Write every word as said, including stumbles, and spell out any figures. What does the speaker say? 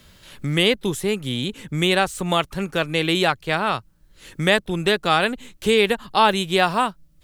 में तुसें गी मेरा समर्थन करने लेई आखेआ हा! में तुं'दे कारण खेढ हारी गेआ हा!